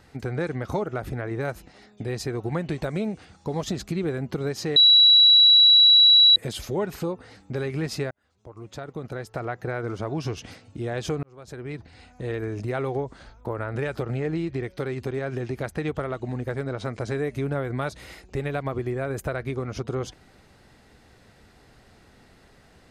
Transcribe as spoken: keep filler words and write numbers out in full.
entender mejor la finalidad de ese documento y también cómo se inscribe dentro de ese esfuerzo de la Iglesia por luchar contra esta lacra de los abusos. Y a eso nos va a servir el diálogo con Andrea Tornielli, directora editorial del Dicasterio para la Comunicación de la Santa Sede, que una vez más tiene la amabilidad de estar aquí con nosotros.